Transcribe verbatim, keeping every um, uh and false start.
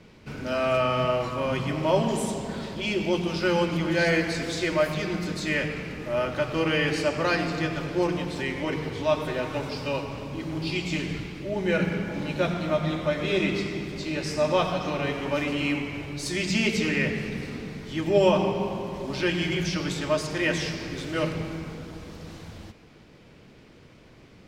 в Еммаус, и вот уже он является всем одиннадцати, которые собрались где-то в горнице и горько плакали о том, что их учитель умер, и никак не могли поверить в те слова, которые говорили им свидетели его уже явившегося воскресшего из мертвых.